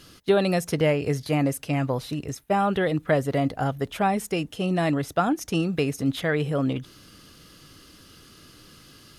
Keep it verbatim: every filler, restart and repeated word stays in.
Joining us today is Janice Campbell. She is founder and president of the Tri-State Canine Response Team based in Cherry Hill, New Jersey.